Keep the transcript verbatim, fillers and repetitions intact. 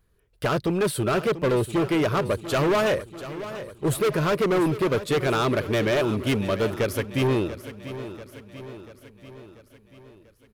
کیا تم نے سنا کہ پڑوسیوں کے یہاں بچہ ہوا ہے؟ اس نے کہا کہ میں ان کے بچے کا نام رکھنے میں ان کی مدد کر سکتی ہوں۔